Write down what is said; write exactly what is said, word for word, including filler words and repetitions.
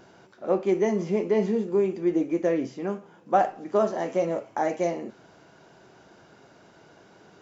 Okay, then then who's going to be the guitarist, you know? But because I can I can